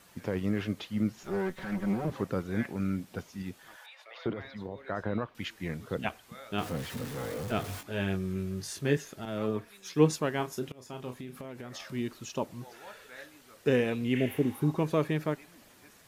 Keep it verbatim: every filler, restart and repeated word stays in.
italienischen Teams äh, kein Kanonenfutter sind und dass sie so, dass die überhaupt gar kein Rugby spielen können. Ja, ja. ja ähm, Smith, äh, Schluss war ganz interessant auf jeden Fall, ganz schwierig zu stoppen. Ähm, jemand für die Zukunft auf jeden Fall